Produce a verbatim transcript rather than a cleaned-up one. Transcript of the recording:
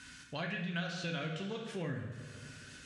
Why did you not set out to look for him?